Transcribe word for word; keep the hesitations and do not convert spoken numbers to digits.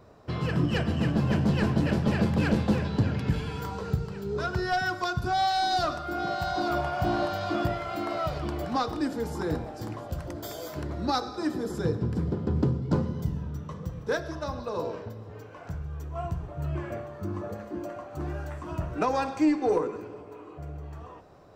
Magnificent. Magnificent. Take it down low. Now on keyboard.